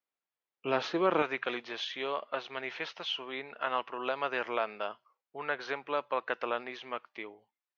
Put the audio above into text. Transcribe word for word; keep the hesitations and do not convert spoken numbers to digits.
La seva radicalització es manifesta sovint en el problema d'Irlanda, un exemple pel catalanisme actiu.